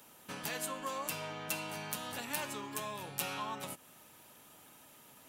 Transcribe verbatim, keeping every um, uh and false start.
Heads will roll, the heads will roll on the